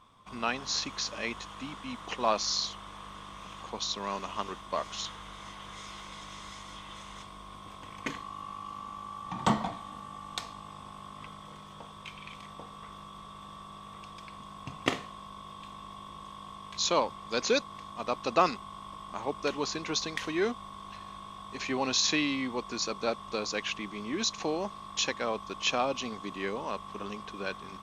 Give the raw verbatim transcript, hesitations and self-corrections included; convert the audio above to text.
nine six eight D B Plus costs around a hundred bucks. So that's it, adapter done. I hope that was interesting for you. If you want to see what this adapter has actually been used for, check out the charging video. I'll put a link to that in